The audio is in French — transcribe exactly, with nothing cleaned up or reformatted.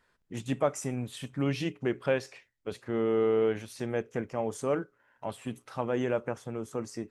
Je dis pas que c'est une suite logique, mais presque, parce que je sais mettre quelqu'un au sol. Ensuite, travailler la personne au sol, c'est